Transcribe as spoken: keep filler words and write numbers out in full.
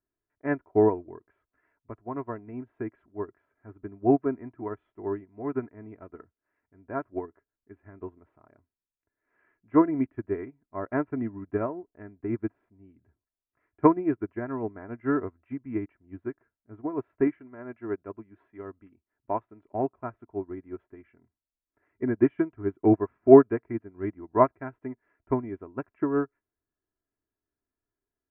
and choral works, but one of our namesake's works has been woven into our story more than any other, and that work is Handel's Messiah. Joining me today are Anthony Rudell and David Sneed. Tony is the general manager of G B H Music, as well as station manager at W C R B, Boston's all-classical radio station. In addition to his over four decades in radio broadcasting, Tony is a lecturer